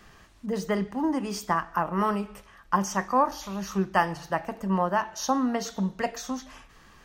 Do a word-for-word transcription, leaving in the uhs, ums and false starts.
Des del punt de vista harmònic, els acords resultants d'aquest mode són més complexos